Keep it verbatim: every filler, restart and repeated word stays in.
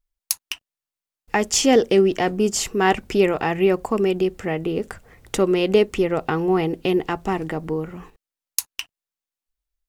Achiel ewi abich mar piero ariyo komedi pradek to mede piero ang'wen en apar gaboro.